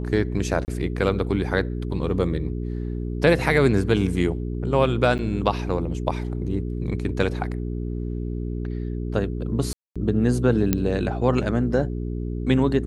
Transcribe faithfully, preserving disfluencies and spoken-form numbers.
كيت مش عارف ايه الكلام ده، كل حاجات تكون قريبه مني. تالت حاجه بالنسبه لي الفيو، اللي هو بقى إن بحر ولا مش بحر، دي يمكن تالت حاجه. طيب بص، بالنسبة لل- لحوار الأمان ده، من وجهة